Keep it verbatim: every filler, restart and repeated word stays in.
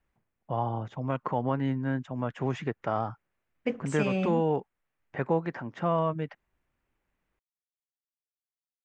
와, 정말 그 어머니는 정말 좋으시겠다. 근데 그치? 로또 백억이 당첨이